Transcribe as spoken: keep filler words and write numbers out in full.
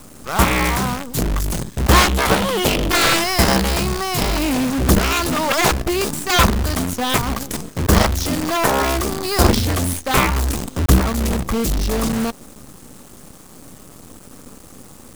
Picture